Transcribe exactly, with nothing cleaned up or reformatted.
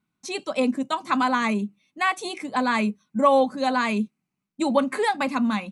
ชีพตัวเองคือต้องทำอะไรหน้าที่คืออะไรโรคืออะไรอยู่บนเครื่องไปทำไม